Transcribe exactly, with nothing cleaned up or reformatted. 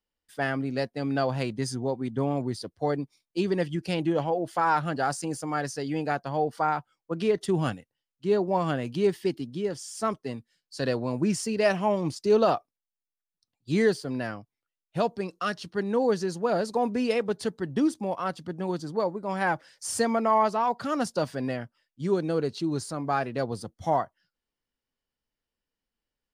family, let them know, hey, this is what we're doing, we're supporting. Even if you can't do the whole five hundred, I seen somebody say you ain't got the whole five, well, give two hundred, give one hundred, give fifty, give something, so that when we see that home still up years from now, helping entrepreneurs as well, it's going to be able to produce more entrepreneurs as well. We're going to have seminars, all kind of stuff in there. You would know that you was somebody that was a part